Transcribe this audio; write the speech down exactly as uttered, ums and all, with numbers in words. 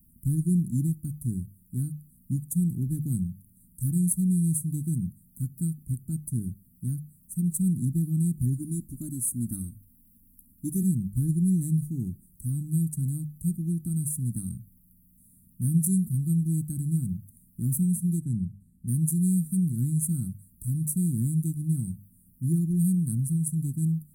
벌금 이백 바트 약 육천오백 원, 다른 세 명의 승객은 각각 백 바트 약 삼천이백 원의 벌금이 부과됐습니다. 이들은 벌금을 낸 후 다음날 저녁 태국을 떠났습니다. 난징 관광부에 따르면 여성 승객은 난징의 한 여행사 단체 여행객이며 위협을 한 남성 승객은